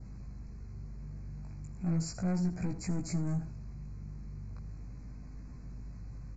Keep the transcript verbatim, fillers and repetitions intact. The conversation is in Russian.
рассказы про титюнина